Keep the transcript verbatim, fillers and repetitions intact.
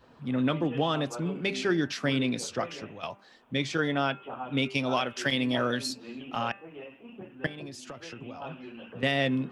You know, number one, it's make sure your training is structured well. Make sure you're not making a lot of training errors. Uh, training is structured well. Then